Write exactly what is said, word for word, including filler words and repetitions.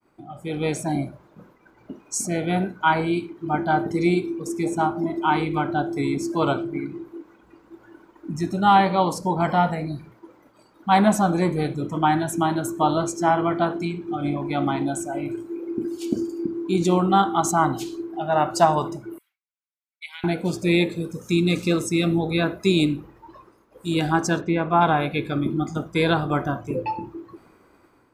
और फिर वैसा ही सेवन आई बटा थ्री, उसके साथ में आई बटा थ्री इसको रख दिए, जितना आएगा उसको घटा देंगे। माइनस अंदर भेज दो तो माइनस माइनस प्लस चार बटा तीन और ये हो गया माइनस आई। ये जोड़ना आसान है अगर आप चाहो तो। यहाँ ने कुछ तो एक है तो तीन एक एलसीएम हो गया तीन, यहाँ चढ़ती है बारह, एक एक कमी मतलब तेरह बटा तीन।